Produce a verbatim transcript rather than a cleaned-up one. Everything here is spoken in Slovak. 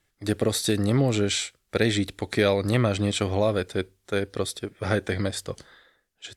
kde proste nemôžeš prežiť, pokiaľ nemáš niečo v hlave. To je, to je proste high-tech mesto. Že